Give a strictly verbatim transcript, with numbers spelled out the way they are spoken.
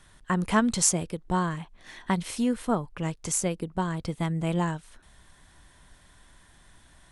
I'm come to say goodbye, and few folk like to say goodbye to them they love.